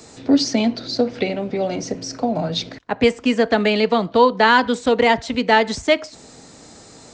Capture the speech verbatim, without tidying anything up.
por cento sofreram violência psicológica. A pesquisa também levantou dados sobre a atividade sexual